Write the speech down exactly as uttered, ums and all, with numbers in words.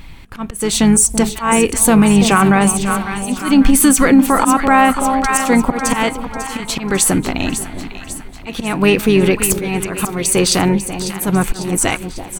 Compositions defy so many genres, including pieces written for opera, string quartet, to chamber symphony. I can't wait for you to experience our conversation and some of her music.